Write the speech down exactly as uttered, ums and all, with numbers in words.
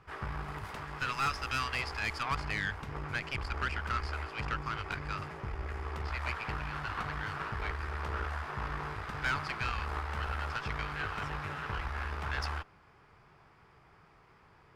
That allows the Balinese to exhaust air, and that keeps the pressure constant as we start climbing back up. See if we can get the gun down on the ground real quick. Bounce and go, more than a touch and go now. That's